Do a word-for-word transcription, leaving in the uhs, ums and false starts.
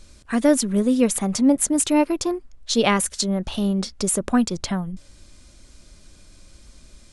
"Are those really your sentiments, Mister Egerton?" she asked in a pained, disappointed tone.